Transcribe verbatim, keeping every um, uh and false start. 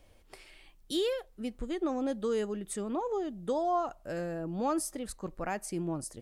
І, відповідно, вони доеволюціоновують до е, монстрів з корпорації монстрів.